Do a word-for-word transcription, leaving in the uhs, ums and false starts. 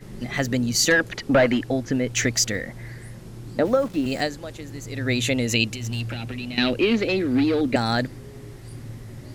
has been usurped by the ultimate trickster. Now, Loki, as much as this iteration is a Disney property now, is a real god.